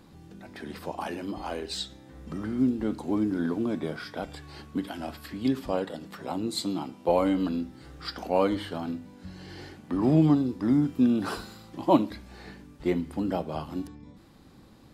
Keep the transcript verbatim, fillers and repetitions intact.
natürlich vor allem als blühende grüne Lunge der Stadt mit einer Vielfalt an Pflanzen, an Bäumen, Sträuchern, Blumen, Blüten und dem wunderbaren